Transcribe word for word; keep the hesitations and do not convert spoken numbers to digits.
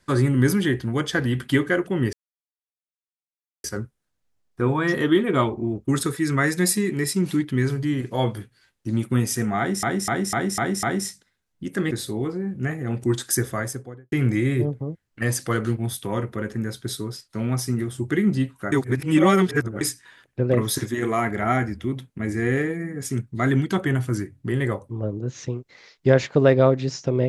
sozinho do mesmo jeito, não vou deixar de ir porque eu quero comer, sabe? Então é, é bem legal. O curso eu fiz mais nesse, nesse intuito mesmo de, óbvio, de me conhecer mais, mais, mais, mais, mais, mais, e também pessoas, é, né? É um curso que você faz, você pode atender, Uhum. né? Você pode abrir um consultório, pode atender as pessoas. Então, assim, eu super indico, cara. Eu admiro depois para você Beleza. ver lá a grade e tudo, mas é, assim, vale muito a pena fazer. Bem legal. Manda sim. E eu acho que o legal disso também